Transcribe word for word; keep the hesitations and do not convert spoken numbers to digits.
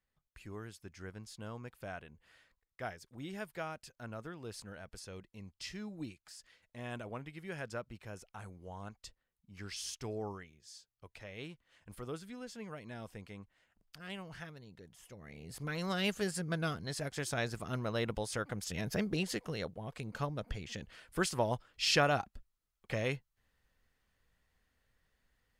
Pure as the driven snow, McFadden. Guys, we have got another listener episode in two weeks, and I wanted to give you a heads up because I want your stories, okay? And for those of you listening right now thinking, I don't have any good stories. My life is a monotonous exercise of unrelatable circumstance. I'm basically a walking coma patient. First of all, shut up, okay?